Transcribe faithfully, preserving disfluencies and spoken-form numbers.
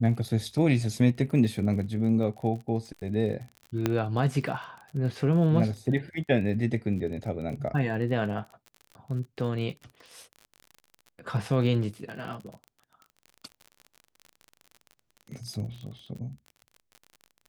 なんかそれストーリー進めていくんでしょ？なんか自分が高校生で、うわ、マジか。でもそれももし、なんかセリフみたいなので出てくんだよね、多分なんか。はい、あれだよな。本当に仮想現実だな、もそうそうそう。